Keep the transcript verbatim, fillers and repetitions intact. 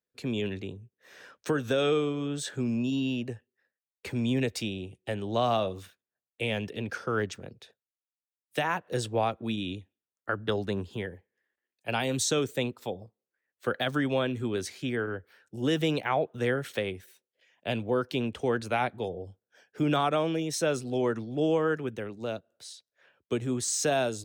community, for those who need community and love and encouragement. That is what we are building here. And I am so thankful for everyone who is here living out their faith and working towards that goal, who not only says, Lord, Lord, with their lips, but who says,